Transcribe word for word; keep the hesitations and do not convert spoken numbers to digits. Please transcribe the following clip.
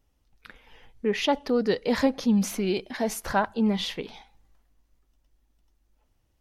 Le château de Herrenchiemsee restera inachevé.